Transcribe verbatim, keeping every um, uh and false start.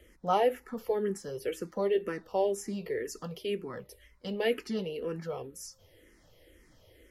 Live performances are supported by Paul Seegers on keyboards and Mike Jenny on drums.